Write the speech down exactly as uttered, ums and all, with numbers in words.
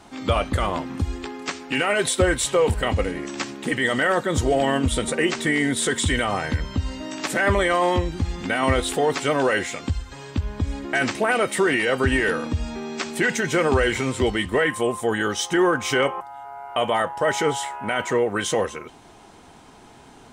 dot com. United States Stove Company, keeping Americans warm since eighteen sixty-nine. Family owned, now in its fourth generation. And plant a tree every year. Future generations will be grateful for your stewardship of our precious natural resources.